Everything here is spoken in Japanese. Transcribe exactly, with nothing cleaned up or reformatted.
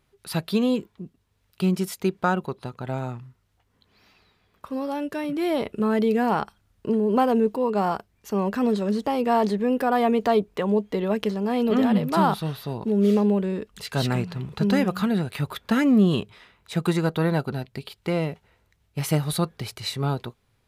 先に現実っていっぱいあることだから、この段階で周りがもうまだ向こうがその彼女自体が自分から辞めたいって思ってるわけじゃないのであれば、うん、そうそうそう、もう見守るしかないと思う。例えば彼女が極端に食事が取れなくなってきて痩せ細ってしてしまうと